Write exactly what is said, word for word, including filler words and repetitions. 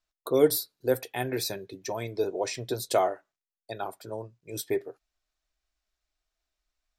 Kurtz left Anderson to join the "Washington Star", an afternoon newspaper.